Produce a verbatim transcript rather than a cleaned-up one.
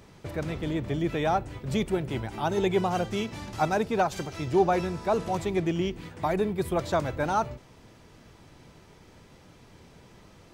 करने के लिए दिल्ली तैयार। जी ट्वेंटी में आने लगे महारथी। अमेरिकी राष्ट्रपति जो बाइडेन कल पहुंचेंगे दिल्ली, बाइडेन की सुरक्षा में तैनात